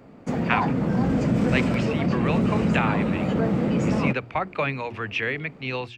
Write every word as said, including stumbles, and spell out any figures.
happen. Like you see Barilko diving, you see the puck going over Jerry McNeil's